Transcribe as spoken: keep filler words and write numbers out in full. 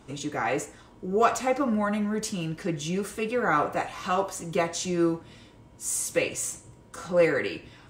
you guys. What type of morning routine could you figure out that helps get you space, clarity?